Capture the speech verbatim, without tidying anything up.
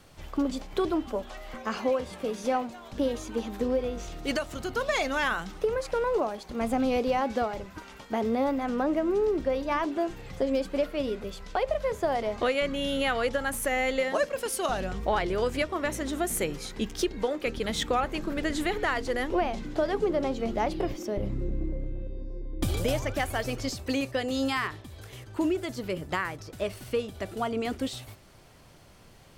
Como de tudo um pouco. Arroz, feijão, peixe, verduras. E da fruta também, não é? Tem umas que eu não gosto, mas a maioria eu adoro. Banana, manga, hum, goiaba, são as minhas preferidas. Oi, professora. Oi, Aninha. Oi, dona Célia. Oi, professora. Olha, eu ouvi a conversa de vocês. E que bom que aqui na escola tem comida de verdade, né? Ué, toda comida não é de verdade, professora? Deixa que essa gente explica, Aninha. Comida de verdade é feita com alimentos